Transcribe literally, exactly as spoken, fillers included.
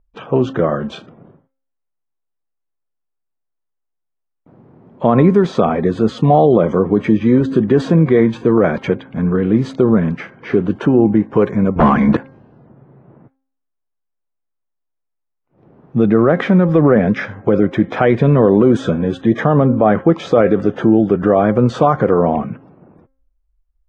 hose guards. On either side is a small lever which is used to disengage the ratchet and release the wrench should the tool be put in a bind. The direction of the wrench, whether to tighten or loosen, is determined by which side of the tool the drive and socket are on.